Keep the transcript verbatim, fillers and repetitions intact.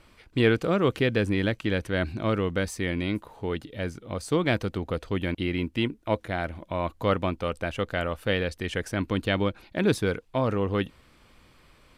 Mielőtt arról kérdeznélek, illetve arról beszélnénk, hogy ez a szolgáltatókat hogyan érinti, akár a karbantartás, akár a fejlesztések szempontjából, először arról, hogy